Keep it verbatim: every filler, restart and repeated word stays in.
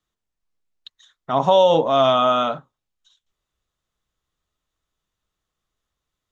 然后呃，